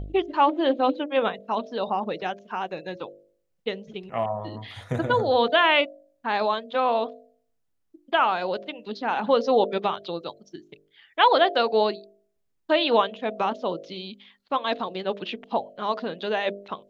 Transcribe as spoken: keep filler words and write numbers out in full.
去超市的时候顺便买超市的花回家插的那种偏心纸。哦、可是我在台湾就不知道哎、欸，我静不下来，或者是我没有办法做这种事情。然后我在德国可以完全把手机放在旁边都不去碰，然后可能就在旁